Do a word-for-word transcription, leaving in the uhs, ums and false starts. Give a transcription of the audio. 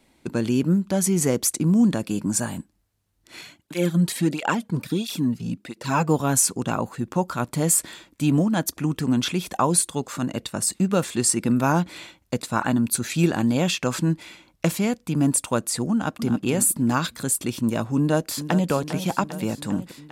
überleben, da sie selbst immun dagegen seien. Während für die alten Griechen wie Pythagoras oder auch Hippokrates die Monatsblutungen schlicht Ausdruck von etwas Überflüssigem war, etwa einem zu viel an Nährstoffen, erfährt die Menstruation ab dem ersten nachchristlichen Jahrhundert eine deutliche Abwertung,